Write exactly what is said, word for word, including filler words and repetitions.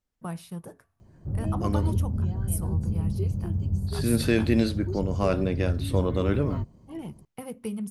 başladık. E, ama bana Anladım. çok katkısı oldu gerçekten. Sizin sevdiğiniz bir konu haline geldi sonradan öyle mi? Evet, evet benim